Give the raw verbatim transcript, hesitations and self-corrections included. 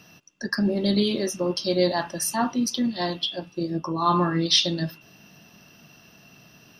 The community is located at the southeastern edge of the agglomeration of